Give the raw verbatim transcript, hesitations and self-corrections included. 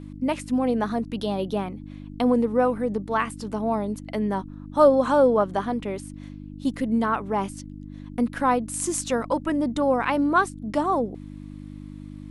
Next morning the hunt began again, and when the roe heard the blast of the horns and the ho-ho of the hunters, he could not rest, and cried, "Sister, open the door, I must go."